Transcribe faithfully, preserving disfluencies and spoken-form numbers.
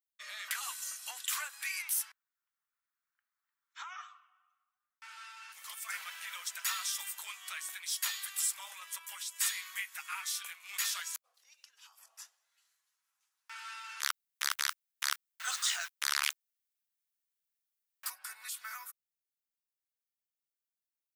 K U auf Trap Beats. Kopf einmal geht euch der Arsch auf Grundeis, denn ich stopf ins Maul, als ob euch zehn Meter Arsch in den Mund scheiß. Ekelhaft. Gucke nicht mehr auf.